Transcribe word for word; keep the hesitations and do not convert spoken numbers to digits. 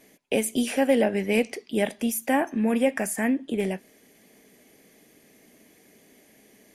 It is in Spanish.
Es hija de la vedette y artista Moria Kazan y del actor.